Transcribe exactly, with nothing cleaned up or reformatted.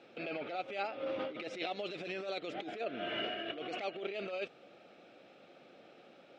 En democracia y que sigamos defendiendo la Constitución. Lo que está ocurriendo es